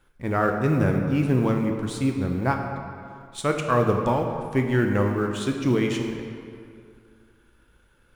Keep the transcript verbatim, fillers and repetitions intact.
and are in them even when we perceive them not. Such are the bulk, figure, number, situation,